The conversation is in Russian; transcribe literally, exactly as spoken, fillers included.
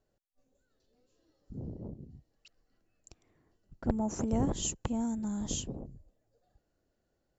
камуфляж шпионаж